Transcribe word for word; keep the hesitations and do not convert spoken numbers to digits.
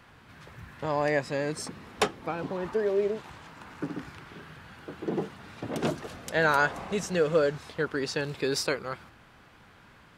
Oh, like I said, it's five point three liter. And I uh, need some new hood here pretty soon because it's starting to